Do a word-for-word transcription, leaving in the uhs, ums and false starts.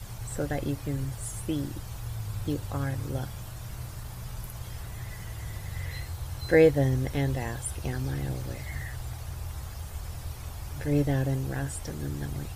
so that you can see you are loved. Breathe in and ask, am I aware? Breathe out and rest in the knowing.